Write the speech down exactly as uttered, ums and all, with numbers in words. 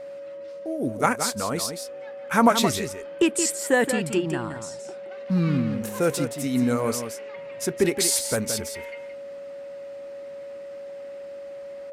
Oh, that's, that's nice. nice. How much, How much is it? It's thirty dinars. Hmm, thirty dinars. It's a bit expensive.